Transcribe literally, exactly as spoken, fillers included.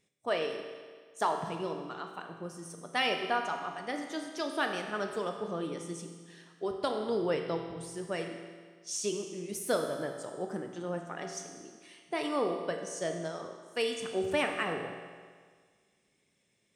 会找朋友的麻烦或是什么，当然也不到找麻烦，但是就是就算连他们做了不合理的事情，我动怒我也都不是会形于色的那种，我可能就是会放在心里。但因为我本身呢非常我非常爱我